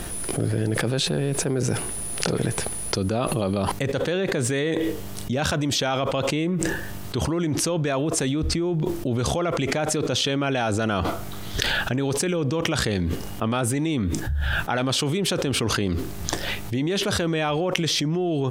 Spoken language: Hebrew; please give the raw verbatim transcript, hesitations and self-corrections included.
ונקווה שיצא מזה תועלת. תודה רבה. את הפרק הזה, יחד עם שאר הפרקים, תוכלו למצוא בערוץ היוטיוב ובכל אפליקציות השמע להאזנה. אני רוצה להודות לכם, המאזינים, על המשובים שאתם שולחים. ואם יש לכם הערות לשימור